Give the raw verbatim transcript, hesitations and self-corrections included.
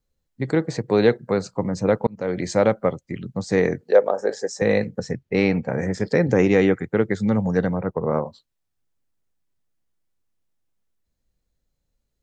Yo creo que se podría pues comenzar a contabilizar a partir, no sé, ya más del sesenta, setenta, desde setenta diría yo, que creo que es uno de los mundiales más recordados.